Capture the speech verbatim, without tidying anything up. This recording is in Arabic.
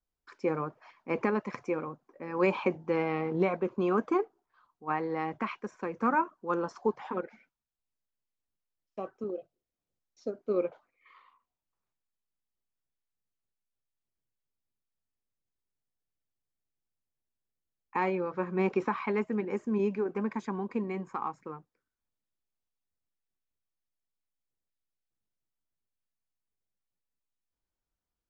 اختيارات ثلاث اختيارات. آه، واحد آه، لعبة نيوتن، ولا تحت السيطرة، ولا سقوط حر؟ شطورة، شطورة. ايوه فهماكي صح، لازم الاسم يجي قدامك عشان ممكن ننسى اصلا.